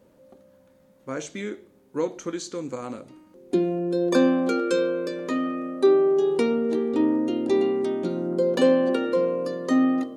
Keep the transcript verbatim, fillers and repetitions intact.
Beispiel Road to Lisdon Varna.